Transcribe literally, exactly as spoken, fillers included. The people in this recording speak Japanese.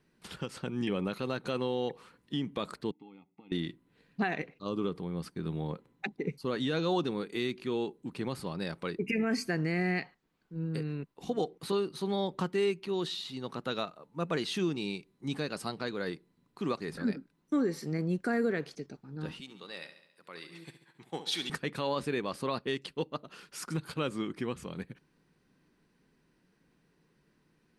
田さんにはなかなかのインパクトとやっぱりはい。ハードルだと思いますけども、それは嫌顔でも影響を受けますわね、やっぱり。受けましたね。うえ、ん。ほぼ、そういう、その家庭教師の方が、まあやっぱり週ににかいかさんかいぐらい来るわけですよね。うん。そうですね。にかいぐらい来てたかじゃあな。頻度ね、やっぱりもう週にかい顔合わせれば、それは影響は少なからず受けますわね。